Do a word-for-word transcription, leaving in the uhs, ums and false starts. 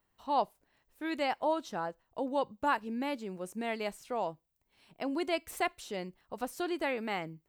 half through their orchard of what Buck imagined was merely a straw, and with the exception of a solitary man,